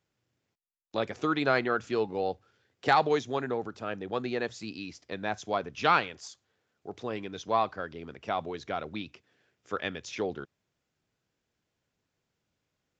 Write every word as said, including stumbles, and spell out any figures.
like a thirty-nine-yard field goal. Cowboys won in overtime. They won the N F C East, and that's why the Giants were playing in this wild card game, and the Cowboys got a week for Emmett's shoulder.